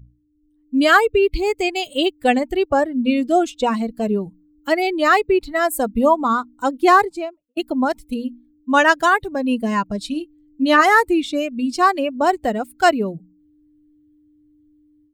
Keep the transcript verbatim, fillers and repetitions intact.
ન્યાયપીઠે તેને એક ગણતરી પર નિર્દોષ જાહેર કર્યો અને ન્યાયપીઠના સભ્યોમાં અગિયાર જેમ એક મતથી મડાગાંઠ બની ગયા પછી ન્યાયાધીશે બીજાને બરતરફ કર્યો.